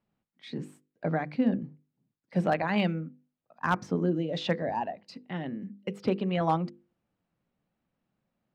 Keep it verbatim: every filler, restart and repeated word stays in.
just a raccoon. Because, like, I am absolutely a sugar addict, and it's taken me a long time